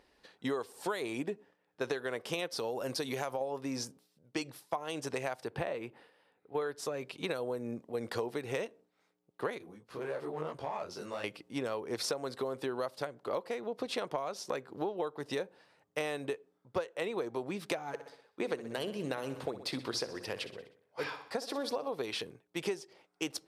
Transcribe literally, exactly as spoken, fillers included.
You're afraid that they're going to cancel, and so you have all of these big fines that they have to pay, where it's like, you know, when, when COVID hit, great, we put everyone on pause. And like, you know, if someone's going through a rough time, okay, we'll put you on pause. Like, we'll work with you. And, but anyway, but we've got, we have a ninety-nine point two percent retention rate. Like, customers love Ovation because it's